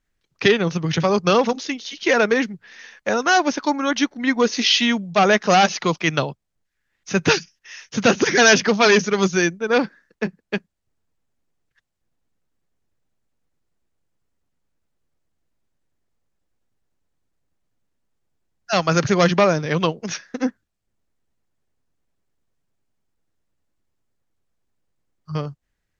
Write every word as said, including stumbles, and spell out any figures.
Ok, não sabia o que eu tinha falado. Não, vamos sentir que era mesmo. Ela, não, você combinou de ir comigo assistir o balé clássico. Eu fiquei, não. Você tá, você tá de sacanagem que eu falei isso pra você, entendeu? Não, mas é porque você gosta de balé, né? Eu não. Aham.